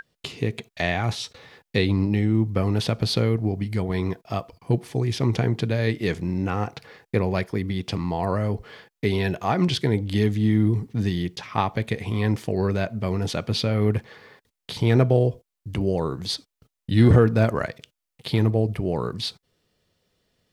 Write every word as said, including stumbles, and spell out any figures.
kick ass. A new bonus episode will be going up hopefully sometime today. If not, it'll likely be tomorrow. And I'm just going to give you the topic at hand for that bonus episode. Cannibal dwarves. You heard that right. Cannibal dwarves.